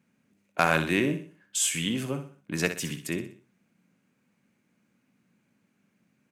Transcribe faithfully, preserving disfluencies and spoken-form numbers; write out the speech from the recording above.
à aller suivre les activités